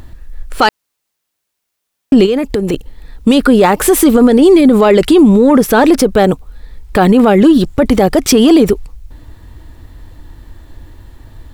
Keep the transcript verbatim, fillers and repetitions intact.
లేనట్టుంది. మీకు యాక్సెస్ ఇవ్వమని నేను వాళ్లకి మూడుసార్లు చెప్పాను, కాని వాళ్ళు ఇప్పటిదాకా చెయ్యలేదు.